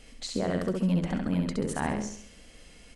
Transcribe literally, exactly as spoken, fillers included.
She added, looking intently into his eyes.